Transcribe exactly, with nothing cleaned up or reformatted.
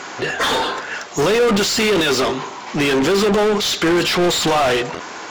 Laodiceanism, the invisible spiritual slide.